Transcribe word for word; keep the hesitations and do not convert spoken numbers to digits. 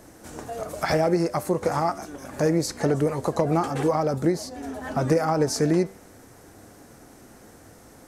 waxyaabihii afurka ahaa qaybiis kala duwan oo ka koobnaa aduu ala bris hadii ala saliid